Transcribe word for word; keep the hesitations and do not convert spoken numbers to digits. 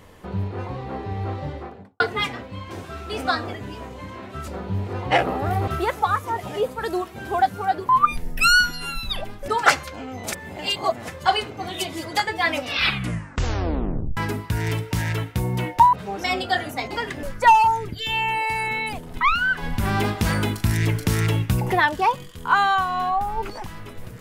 Please बांध के रखिए यार, पास यार, प्लीज थोड़ा दूर, थोड़ा थोड़ा दूर। दो मिनट, एक को अभी पकड़ के रखिए, उधर तक जाने में। मैं निकल रही हूँ साइड, निकल रही हूँ। नाम क्या है?